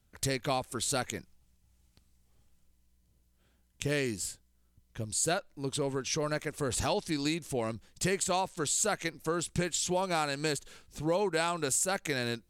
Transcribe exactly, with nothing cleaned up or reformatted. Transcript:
take off for second. Kays comes set, looks over at Shornack at first. Healthy lead for him. Takes off for second. First pitch swung on and missed. Throw down to second, and it